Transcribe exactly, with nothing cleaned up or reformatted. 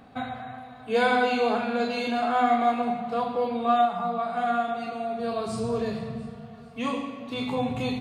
يا أيها الذين آمنوا اتقوا الله وآمنوا برسوله يؤتكم كتابا